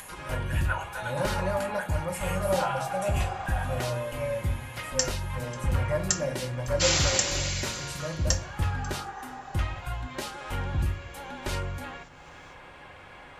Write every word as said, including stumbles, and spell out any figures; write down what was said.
احنا قلنا يعني انا خليني اقول لك انا مثلا هنا لو بشتغل في في مجال زي مجال الحسابات ده